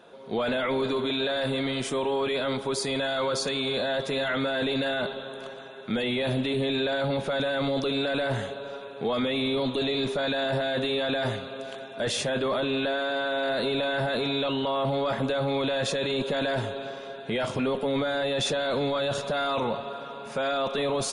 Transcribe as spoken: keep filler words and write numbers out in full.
ونعوذ بالله من شرور أنفسنا وسيئات أعمالنا، من يهده الله فلا مضل له ومن يضلل فلا هادي له. أشهد أن لا إله إلا الله وحده لا شريك له، يخلق ما يشاء ويختار، فاطر